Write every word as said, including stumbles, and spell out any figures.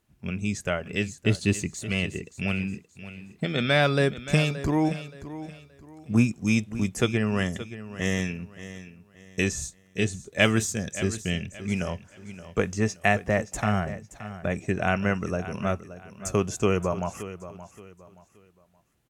when he started. It's it's just expanded. When him and Madlib came through, we we we took it and ran, and it's it's ever since it's been, you know. But just at that time, like his, I remember like when I told the story about my